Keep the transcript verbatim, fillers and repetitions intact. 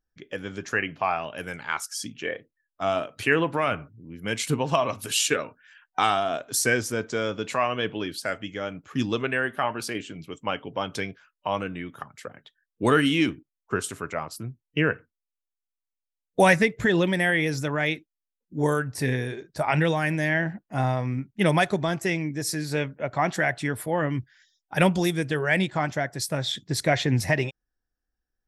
and then the trading pile, and then ask C J. Uh, Pierre LeBrun, we've mentioned him a lot on the show, uh, says that uh, the Toronto Maple Leafs have begun preliminary conversations with Michael Bunting on a new contract. What are you, Christopher Johnson, hearing? Well, I think preliminary is the right word to to underline there. Um, you know, Michael Bunting, this is a, a contract year for him. I don't believe that there were any contract dis- discussions heading